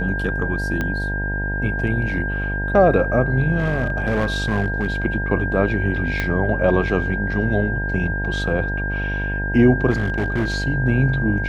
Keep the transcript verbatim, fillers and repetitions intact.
Como que é pra você isso? Entendi. Cara, a minha relação com espiritualidade e religião, ela já vem de um longo tempo, certo? Eu, por exemplo, eu cresci dentro